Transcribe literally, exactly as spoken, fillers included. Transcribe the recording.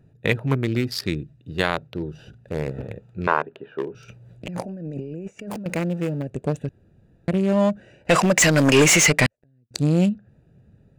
Έχουμε μιλήσει για τους ε, Νάρκισσους. Έχουμε μιλήσει, έχουμε κάνει βιωματικό στο σενάριο. Έχουμε ξαναμιλήσει σε κατάκι.